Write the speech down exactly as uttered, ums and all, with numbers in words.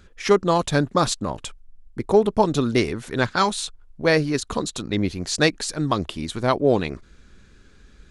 should not and must not be called upon to live in a house where he is constantly meeting snakes and monkeys without warning.